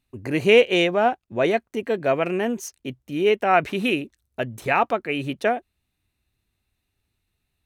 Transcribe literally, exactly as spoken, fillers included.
गृहे एव वैयक्तिकगवर्नेन्स् इत्येताभिः अध्यापकैः च